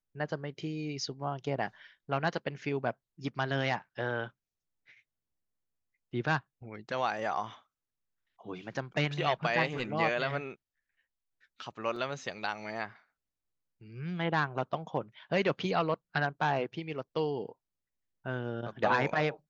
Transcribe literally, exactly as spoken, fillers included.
น่าจะไม่ที่ซูเปอร์มาร์เก็ตอ่ะเราน่าจะเป็นฟิลแบบหยิบมาเลยอ่ะเออดีป่ะโอ้ยจะไหวเหรอโอ้ยมันจำเป็นไงพี่ออกไปเพราะการอยู่เห็นรอดไงเยอะแล้วมันขับรถแล้วมันเสียงดังไหมอ่ะอืมไม่ดังเราต้องขนเฮ้ยเดี๋ยวพี่เอารถอันนั้นไปพี่มีรถตู้เออรถตู้เดี๋ยวไอซ์ไป